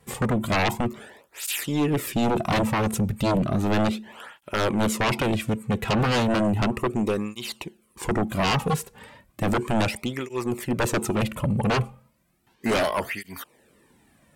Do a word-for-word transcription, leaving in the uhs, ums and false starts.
Fotografen viel, viel einfacher zu bedienen. Also wenn ich äh, mir vorstelle, ich würde eine Kamera jemandem in die Hand drücken, der nicht Fotograf ist, der wird mit einer spiegellosen viel besser zurechtkommen, oder? Ja, auf jeden Fall.